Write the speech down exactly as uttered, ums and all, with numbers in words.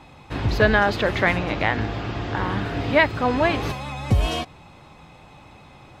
So now I start training again. Uh, yeah, can't wait.